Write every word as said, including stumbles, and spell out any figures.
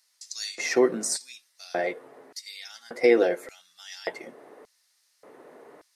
Play Short and Sweet by Teyana Taylor from my iTunes.